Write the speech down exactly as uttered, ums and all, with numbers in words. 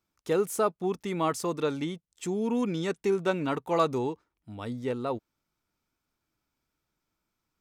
ಕೆಲ್ಸ ಪೂರ್ತಿ ಮಾಡ್ಸೋದ್ರಲ್ಲಿ ಚೂರೂ ನಿಯತ್ತಿಲ್ದಂಗ್ ನಡ್ಕೊಳದು ಮೈಯೆಲ್ಲ